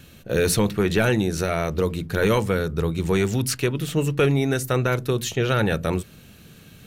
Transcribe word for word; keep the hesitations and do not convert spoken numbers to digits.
są odpowiedzialni za drogi krajowe, drogi wojewódzkie, bo to są zupełnie inne standardy odśnieżania. Tam